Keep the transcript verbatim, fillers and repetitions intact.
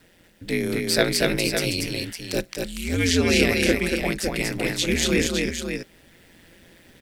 do seven seven eighteen, that, that usually, it could be points again, but usually, usually, usually